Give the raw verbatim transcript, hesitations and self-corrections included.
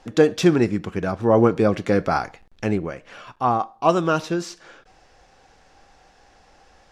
Don't too many of you book it up or I won't be able to go back. Anyway, uh, other matters.